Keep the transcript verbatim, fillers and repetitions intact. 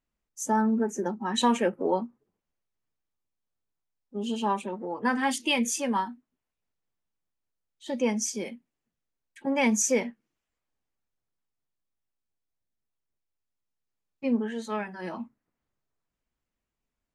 三个字的话，烧水壶。不是烧水壶，那它是电器吗？是电器，充电器。并不是所有人都有。